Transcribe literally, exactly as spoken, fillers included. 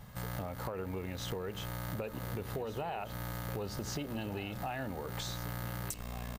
uh, Carter Moving and Storage, but before that was the Seton and Lee Iron Works.